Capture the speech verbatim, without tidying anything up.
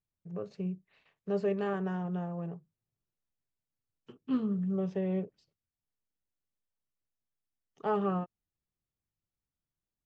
Vos sí. No soy nada, nada, nada bueno. No sé. Ajá.